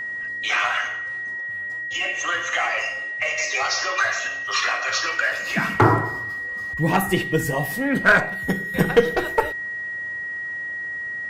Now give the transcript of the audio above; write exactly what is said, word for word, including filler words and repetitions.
Ja, jetzt wird's geil. Ey, du hast Lukas. Du schlappest Lukas, ja. Du hast dich besoffen?